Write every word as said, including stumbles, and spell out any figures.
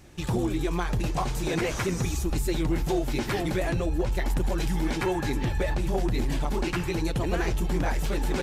You call it, you might be up to your neck in beats, what you say you're involved in. You better know what gangster collar you enrolled in. Better be holding. I put the eagle in your tongue and I ain't talking about expensive.